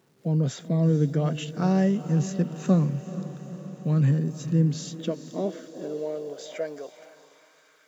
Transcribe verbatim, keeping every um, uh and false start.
One was found with a gouged eye and slipped tongue. One had its limbs chopped off and one was strangled.